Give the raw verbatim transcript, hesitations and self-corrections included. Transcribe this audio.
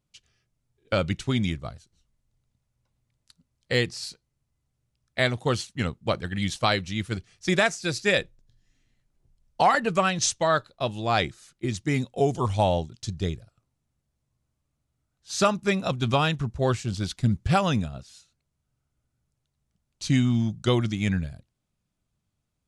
uh, between the advices. It's, and of course, you know, what, they're going to use five G for the, see, that's just it. Our divine spark of life is being overhauled to data. Something of divine proportions is compelling us to go to the internet.